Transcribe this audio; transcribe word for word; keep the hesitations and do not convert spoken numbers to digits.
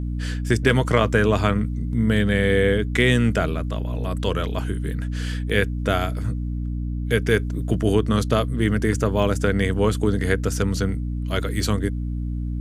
Siis demokraateillahan menee kentällä tavallaan todella hyvin, että et, et, kun puhut noista viime tiistain vaaleista, niin niihin voisi kuitenkin heittää semmoisen aika isonkin